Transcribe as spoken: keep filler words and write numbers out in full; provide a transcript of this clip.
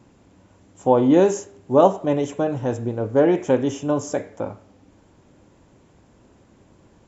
for years wealth management has been a very traditional sector